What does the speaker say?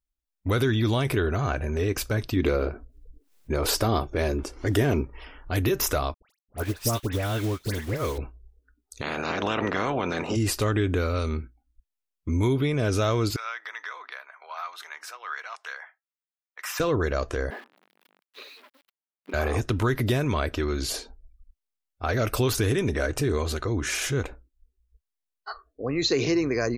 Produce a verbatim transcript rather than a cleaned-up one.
whether you like it or not, and they expect you to, you know, stop. And again, I did stop. I just stopped the guy who was going to go. And I let him go, and then he started um, moving as I was uh, going to go again. Well, I was going to accelerate out there. Accelerate out there. And I hit the brake again, Mike. It was... I got close to hitting the guy, too. I was like, oh, shit. When you say hitting the guy, you,